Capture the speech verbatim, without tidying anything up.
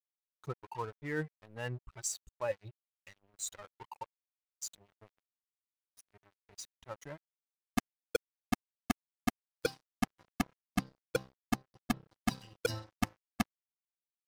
click record up here, and then press play, and we'll start recording. Let's do a basic guitar track.